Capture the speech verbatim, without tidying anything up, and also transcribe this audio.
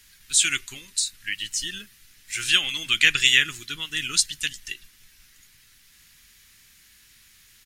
Monsieur le comte, lui dit-il, je viens au nom de Gabriel vous demander l'hospitalité.